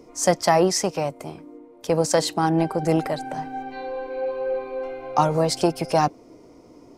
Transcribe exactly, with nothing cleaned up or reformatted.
सच्चाई से कहते हैं कि वो सच मानने को दिल करता है, और वो इसलिए क्योंकि आप